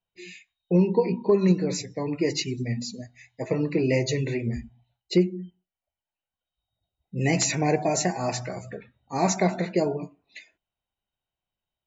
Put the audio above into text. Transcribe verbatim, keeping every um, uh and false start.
उनको इक्वल नहीं कर सकता उनके अचीवमेंट्स में या फिर उनके लेजेंडरी में। ठीक, नेक्स्ट हमारे पास है आस्क आफ्टर। आस्क आफ्टर क्या हुआ?